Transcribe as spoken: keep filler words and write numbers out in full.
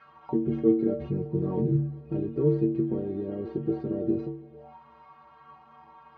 kaip iššokėlė aplinkų naudai, Alytaus ekipoje geriausiai pasirodęs